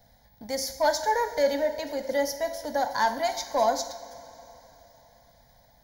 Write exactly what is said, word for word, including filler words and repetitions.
This first order derivative with respect to the average cost